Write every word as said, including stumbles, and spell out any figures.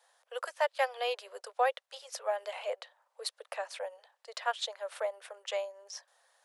"Look at that young lady with the white beads around her head," whispered Catherine, detaching her friend from Jane's.